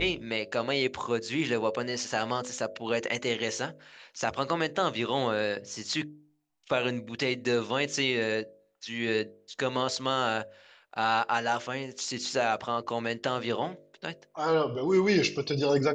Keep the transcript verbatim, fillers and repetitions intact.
mais comment il est produit, je le vois pas nécessairement, tu sais, ça pourrait être intéressant. Ça prend combien de temps environ, euh, sais-tu, faire une bouteille de vin, tu sais, euh, du, euh, du commencement à, à, à la fin, sais-tu, ça prend combien de temps environ, peut-être? Alors, ben oui, oui, je peux te dire exactement.